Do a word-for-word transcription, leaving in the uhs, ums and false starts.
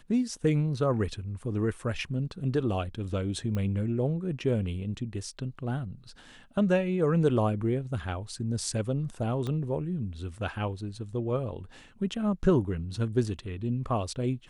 These things are written for the refreshment and delight of those who may no longer journey into distant lands, and they are in the library of the house in the seven thousand volumes of the houses of the world, which our pilgrims have visited in past ages.